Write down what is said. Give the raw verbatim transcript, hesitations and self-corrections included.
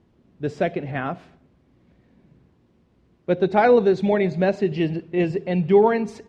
the second half. But the title of this morning's message is, is Endurance